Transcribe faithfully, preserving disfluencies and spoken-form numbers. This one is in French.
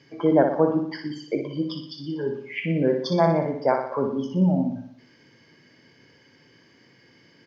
était la productrice exécutive du film Teen America Police du Monde.